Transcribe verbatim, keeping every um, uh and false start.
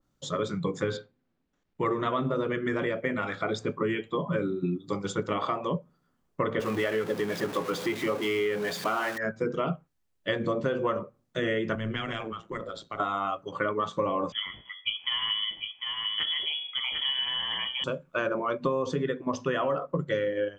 ¿sabes? Entonces, por una banda también me daría pena dejar este proyecto, el donde estoy trabajando, porque es un diario que tiene cierto prestigio aquí en España, etcétera. Entonces, bueno, eh, y también me abre algunas puertas para coger algunas colaboraciones. Eh, de momento seguiré como estoy ahora, porque